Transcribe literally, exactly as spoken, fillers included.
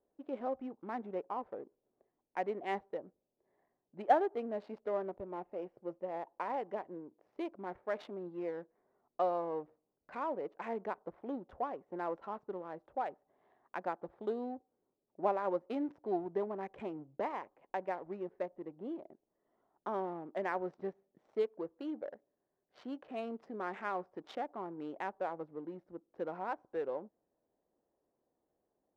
He can help you. Mind you, they offered. I didn't ask them. The other thing that she's throwing up in my face was that I had gotten sick my freshman year of college. I had got the flu twice, and I was hospitalized twice. I got the flu while I was in school. Then when I came back, I got reinfected again. Um, and I was just sick with fever. She came to my house to check on me after I was released with, to the hospital.